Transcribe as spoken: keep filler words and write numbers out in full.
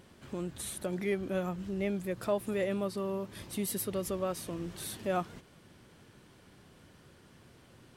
Und dann geben, äh, nehmen wir, kaufen wir immer so Süßes oder sowas und ja.